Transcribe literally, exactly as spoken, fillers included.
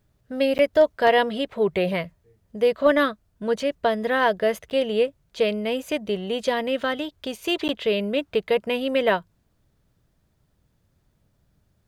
मेरे तो करम ही फूटे हैं। देखो न, मुझे पंद्रह अगस्त के लिए चेन्नई से दिल्ली जाने वाली किसी भी ट्रेन में टिकट नहीं मिला।